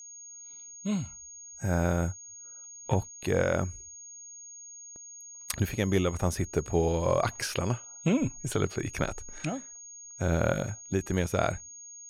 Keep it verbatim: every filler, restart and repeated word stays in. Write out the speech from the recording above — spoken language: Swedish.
Mm. Eh, och eh, nu fick jag en bild av att han sitter på axlarna mm. istället för i knät. Ja. Eh, lite mer så här